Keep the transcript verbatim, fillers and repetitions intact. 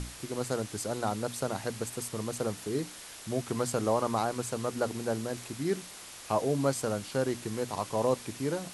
تيجي مثلا تسألني عن نفسي انا احب استثمر مثلا في ايه، ممكن مثلا لو انا معايا مثلا مبلغ من المال كبير هقوم مثلا شاري كمية عقارات كتيرة